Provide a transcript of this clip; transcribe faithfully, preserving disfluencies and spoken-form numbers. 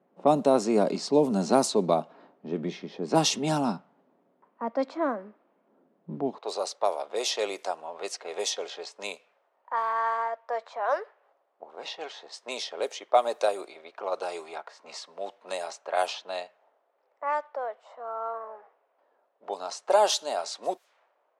Fantázia i slovná zásoba, že by šiše zašmiala. A to čom? Boh to zaspáva vešeli tam o veckej vešelšie sny. A to čom? O vešelšie sny še lepší pamätajú i vykladajú, jak sny smutné a strašné. A to čom? Bo na strašné a smutné